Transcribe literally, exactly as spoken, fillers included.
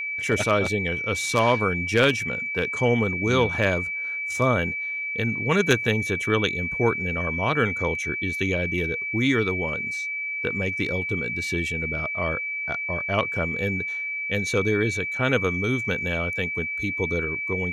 exercising a, a sovereign judgment that Coleman will yeah. have fun. And one of the things that's really important in our modern culture is the idea that we are the ones that make the ultimate decision about our our outcome. And and so there is a kind of a movement now, I think, with people that are going